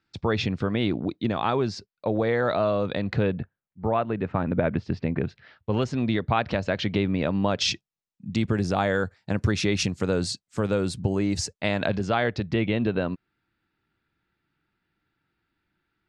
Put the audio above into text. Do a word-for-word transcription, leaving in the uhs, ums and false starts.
inspiration for me. You know, I was aware of and could broadly define the Baptist distinctives, but listening to your podcast actually gave me a much deeper desire and appreciation for those for those beliefs and a desire to dig into them.